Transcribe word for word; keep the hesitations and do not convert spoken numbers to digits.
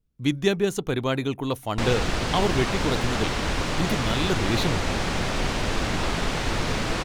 വിദ്യാഭ്യാസ പരിപാടികൾക്കുള്ള ഫണ്ട് അവർ വെട്ടിക്കുറയ്ക്കുന്നതിൽ എനിക്ക് നല്ല ദേഷ്യമുണ്ട്.